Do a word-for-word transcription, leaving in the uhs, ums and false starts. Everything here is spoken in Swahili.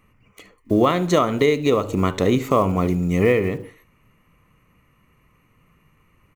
Uwanja wa ndege wa kimataifa wa Mwalimu Nyerere